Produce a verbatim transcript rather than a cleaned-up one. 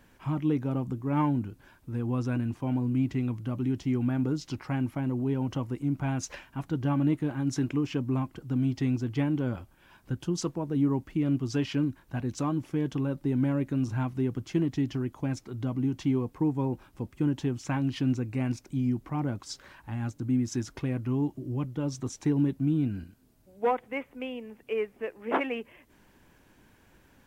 hardly got off the ground. There was an informal meeting of W T O members to try and find a way out of the impasse after Dominica and Saint Lucia blocked the meeting's agenda. The two support the European position that it's unfair to let the Americans have the opportunity to request W T O approval for punitive sanctions against E U products. I asked the B B C's Claire Dole, what does the stalemate mean? What this means is that really